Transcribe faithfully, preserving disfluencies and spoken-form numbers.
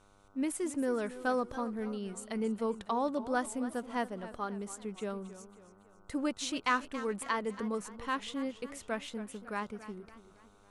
Missus Miller fell upon her knees and invoked all the blessings of heaven upon Mister Jones, to which she afterwards added the most passionate expressions of gratitude.